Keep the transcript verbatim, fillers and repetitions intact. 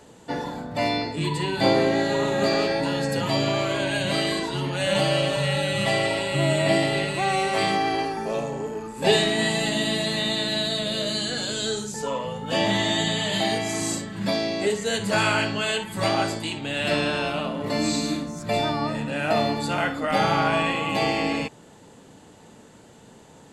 He took the stars away. Oh, this, oh, this is the time when Frosty melts and elves are crying.